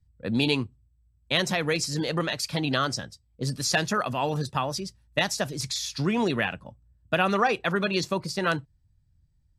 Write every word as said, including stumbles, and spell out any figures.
right? Meaning anti-racism, Ibram X. Kendi nonsense, is at the center of all of his policies. That stuff is extremely radical. But on the right, everybody is focused in on